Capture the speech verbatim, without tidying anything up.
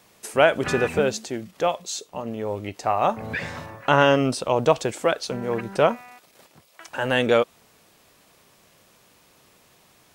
fret, which are the first two dots on your guitar, and or dotted frets on your guitar, and then go